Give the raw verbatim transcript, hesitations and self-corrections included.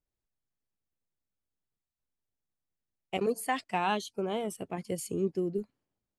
É muito sarcástico, né? Essa parte assim, tudo.